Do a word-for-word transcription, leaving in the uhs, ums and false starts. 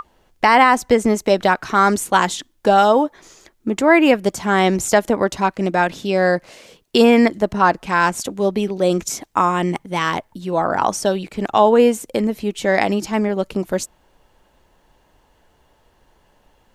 badassbusinessbabe.com slash go. Majority of the time, stuff that we're talking about here in the podcast will be linked on that U R L. So you can always, in the future, anytime you're looking for